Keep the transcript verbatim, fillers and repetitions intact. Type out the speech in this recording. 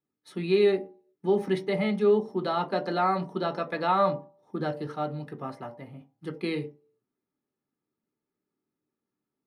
सो ये वो फ़रिश्ते हैं जो खुदा का कलाम, खुदा का पैगाम, खुदा के ख़ादमों के पास लाते हैं। जबकि